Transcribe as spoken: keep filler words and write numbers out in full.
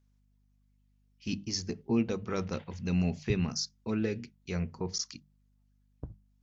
He is the older brother of the more famous Oleg Yankovsky.